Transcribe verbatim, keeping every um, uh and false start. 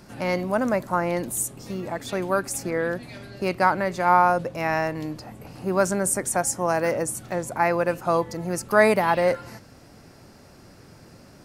And one of my clients, he actually works here. He had gotten a job and he wasn't as successful at it as, as I would have hoped, and he was great at it.